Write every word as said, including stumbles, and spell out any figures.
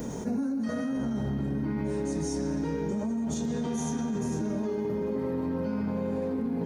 세상이 너무 재밌었어.